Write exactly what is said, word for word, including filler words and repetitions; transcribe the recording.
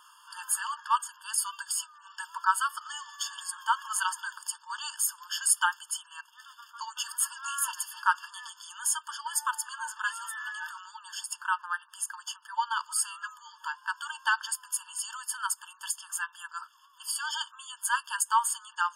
три целых двадцать две сотых секунды, показав наилучший результат возрастной категории свыше ста пяти лет. Получив цветы и сертификат книги Гиннесса, пожилой спортсмен изобразил знаменитую молнию шестикратного олимпийского чемпиона Усейна Болта, который также специализируется на спринтерских забегах. И все же Миядзаки остался недоволен